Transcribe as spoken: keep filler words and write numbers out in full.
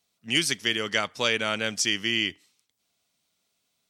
music video got played on M T V.